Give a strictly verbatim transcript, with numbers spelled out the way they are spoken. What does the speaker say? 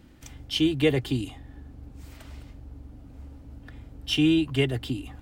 Chi, get a key. Chi, get a key.